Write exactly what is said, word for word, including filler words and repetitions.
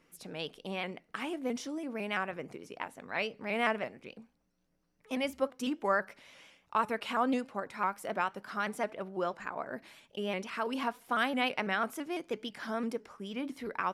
to make. And I eventually ran out of enthusiasm, right? Ran out of energy. In his book, Deep Work, author Cal Newport talks about the concept of willpower and how we have finite amounts of it that become depleted throughout